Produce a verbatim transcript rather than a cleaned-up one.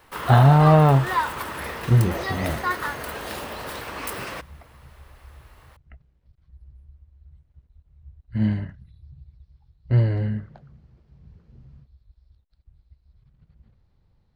ああ、いいですね。うん。うん。